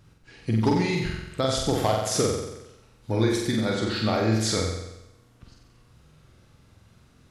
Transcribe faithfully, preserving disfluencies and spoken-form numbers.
In Gummi lasst man Fatze, man lässt ihn also schnalzen.